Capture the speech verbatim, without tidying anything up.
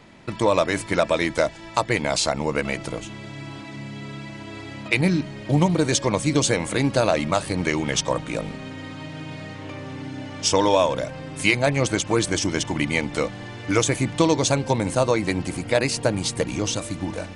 a la vez que la paleta, apenas a nueve metros. En él, un hombre desconocido se enfrenta a la imagen de un escorpión. Solo ahora, cien años después de su descubrimiento, los egiptólogos han comenzado a identificar esta misteriosa figura.